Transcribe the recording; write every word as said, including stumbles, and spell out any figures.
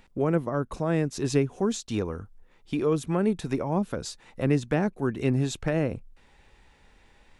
One of our clients is a horse dealer. He owes money to the office and is backward in his pay.